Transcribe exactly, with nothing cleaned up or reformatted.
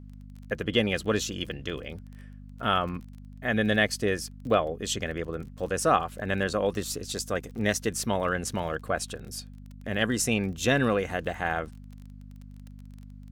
at the beginning is, what is she even doing? Um, and then the next is, well, is she going to be able to pull this off? And then there's all this, it's just like nested smaller and smaller questions. And every scene generally had to have